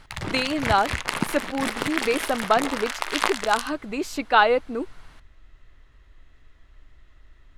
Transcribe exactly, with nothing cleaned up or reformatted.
ਦੇਰ ਨਾਲ ਸਪੁਰਦਗੀ ਦੇ ਸੰਬੰਧ ਵਿੱਚ ਇੱਕ ਗ੍ਰਾਹਕ ਦੀ ਸ਼ਿਕਾਇਤ ਨੂੰ